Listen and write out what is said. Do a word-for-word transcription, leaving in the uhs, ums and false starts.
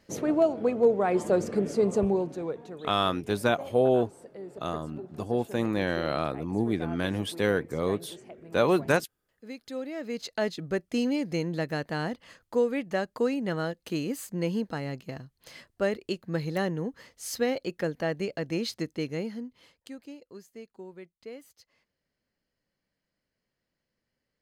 We will, we will raise those concerns and we'll do it directly. Um, there's that whole, um, the whole thing there, uh, the movie, The Men Who Stare at Goats. That was that's. Victoria ਵਿੱਚ ਅੱਜ ਬੱਤੀਵੇਂ ਦਿਨ ਲਗਾਤਾਰ Covid ਦਾ ਕੋਈ ਨਵਾਂ case ਨਹੀਂ ਪਾਇਆ ਗਿਆ, ਪਰ ਇੱਕ ਮਹਿਲਾ ਨੂੰ ਸਵੈ ਇਕੱਲਤਾ ਦੇ ਆਦੇਸ਼ ਦਿੱਤੇ ਗਏ ਹਨ ਕਿਉਂਕਿ ਉਸਦੇ ਕੋਵਿਡ ਟੈਸਟ